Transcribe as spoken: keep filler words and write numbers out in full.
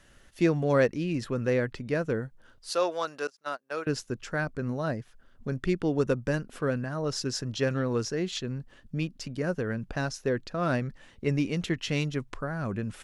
feel more at ease when they are together, so one does not notice the trap in life when people with a bent for analysis and generalization meet together and pass their time in the interchange of proud and